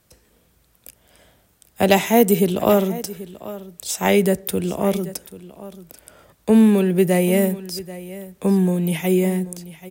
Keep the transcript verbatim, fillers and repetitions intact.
على هذه الأرض سعيدة الأرض، أم البدايات، أم النهايات.